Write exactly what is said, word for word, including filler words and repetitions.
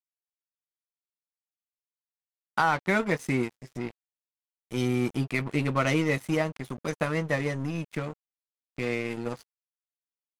Ah, creo que sí, sí. Y, y, que, y que por ahí decían que supuestamente habían dicho que los